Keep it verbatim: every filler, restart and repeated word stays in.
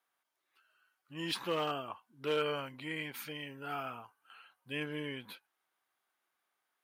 L'histoire de Gryffindor débute.